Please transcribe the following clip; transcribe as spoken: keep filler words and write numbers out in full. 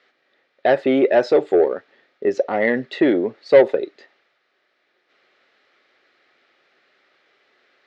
F e S O four is iron two sulfate.